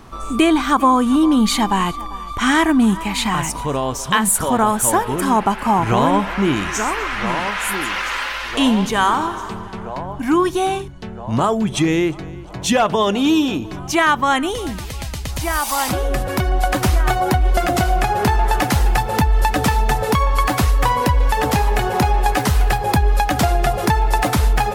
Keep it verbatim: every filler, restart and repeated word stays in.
دل هوایی می شود، پر می کشد، از خراسان, از خراسان تا به کابل راه نیست. اینجا روی موج جوانی جوانی جوانی